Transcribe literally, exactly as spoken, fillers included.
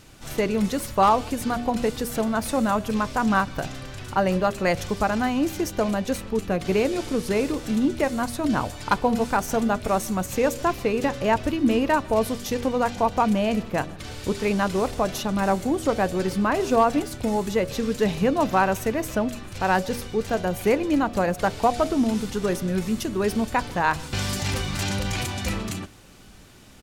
seriam desfalques na competição nacional de mata-mata. Além do Atlético Paranaense, estão na disputa Grêmio, Cruzeiro e Internacional. A convocação da próxima sexta-feira é a primeira após o título da Copa América. O treinador pode chamar alguns jogadores mais jovens com o objetivo de renovar a seleção para a disputa das eliminatórias da Copa do Mundo de dois mil e vinte e dois no Catar.